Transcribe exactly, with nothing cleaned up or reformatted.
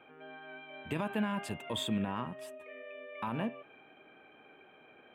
devatenáct set osmnáct aneb